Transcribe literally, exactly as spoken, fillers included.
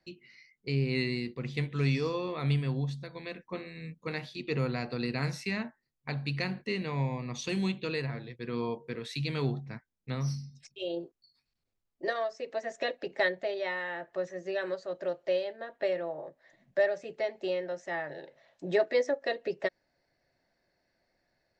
Eh, por ejemplo, yo, a mí me gusta comer con, con ají, pero la tolerancia al picante no, no soy muy tolerable, pero, pero sí que me gusta, ¿no? Sí. No, sí, pues es que el picante ya, pues es digamos otro tema, pero, pero sí te entiendo. O sea, yo pienso que el picante